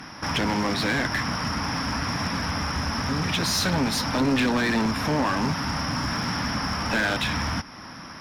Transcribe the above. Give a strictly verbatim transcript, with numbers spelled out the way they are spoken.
Gentle mosaic. And we just sit in this undulating form that